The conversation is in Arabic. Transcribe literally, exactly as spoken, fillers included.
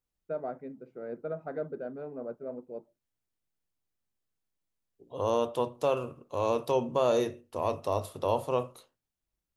تابعك انت شوية، ثلاث حاجات بتعملهم لما تبقى متوتر. اه توتر، اه تقعد بقى ايه، تقعد تقعد في ضوافرك،